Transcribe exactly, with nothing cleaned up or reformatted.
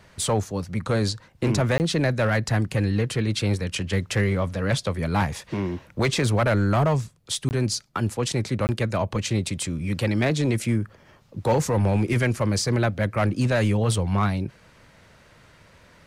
so forth, because mm. intervention at the right time can literally change the trajectory of the rest of your life, mm. which is what a lot of students unfortunately don't get the opportunity to. You can imagine if you go from home, even from a similar background, either yours or mine,